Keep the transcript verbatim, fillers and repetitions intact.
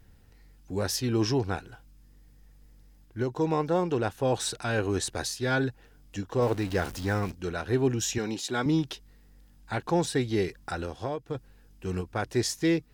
Voici le journal. Le commandant de la force aérospatiale du corps des gardiens de la révolution islamique a conseillé à l'Europe de ne pas tester